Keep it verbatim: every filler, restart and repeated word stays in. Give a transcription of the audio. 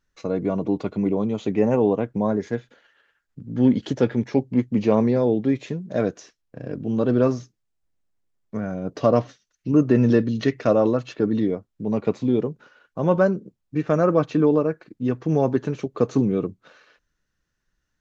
Galatasaray bir Anadolu takımıyla oynuyorsa genel olarak maalesef bu iki takım çok büyük bir camia olduğu için evet e, bunlara biraz e, taraflı denilebilecek kararlar çıkabiliyor. Buna katılıyorum. Ama ben bir Fenerbahçeli olarak yapı muhabbetine çok katılmıyorum.